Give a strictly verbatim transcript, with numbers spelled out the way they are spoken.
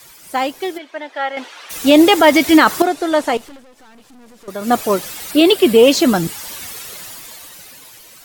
Cycle വിൽപ്പനക്കാരൻ എന്റെ ബജറ്റിന് അപ്പുറത്തുള്ള സൈക്കിളുകൾ കാണിക്കുന്നത് തുടർന്നപ്പോൾ എനിക്ക് ദേഷ്യം വന്നു.